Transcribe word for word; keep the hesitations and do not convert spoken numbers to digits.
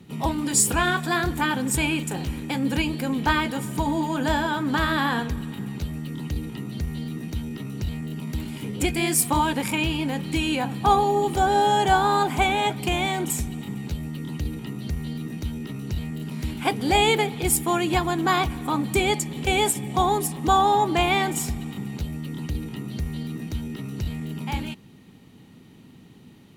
Om de straatlantaarn zitten en drinken bij de volle maan. Dit is voor degene die je overal herkent. Het leven is voor jou en mij, want dit is ons moment.